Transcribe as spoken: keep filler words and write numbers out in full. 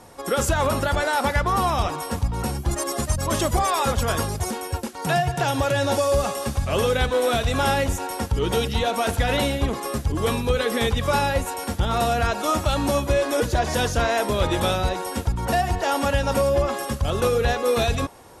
Trouxel, vamos trabalhar, vagabundo. Puxa fora, puxa, velho. Eita, morena boa, a loura é boa demais. Todo dia faz carinho, o amor a gente faz. A hora do vamos ver no cha-cha-cha é bom demais. Eita, morena boa, a loura é boa demais.